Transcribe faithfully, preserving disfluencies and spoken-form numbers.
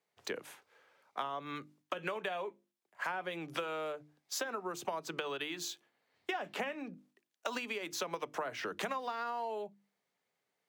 Um, but no doubt, having the Senate responsibilities, yeah, can alleviate some of the pressure, can allow